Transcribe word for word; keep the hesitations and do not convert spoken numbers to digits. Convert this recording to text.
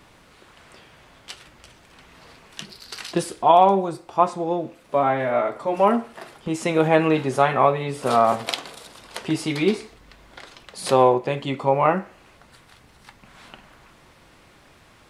This all was possible by uh, Komar. He single-handedly designed all these uh, P C Bs. So thank you, Komar.